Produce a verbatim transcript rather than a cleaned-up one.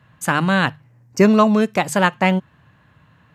สามารถจึงลงมือแกะสลักแต่ง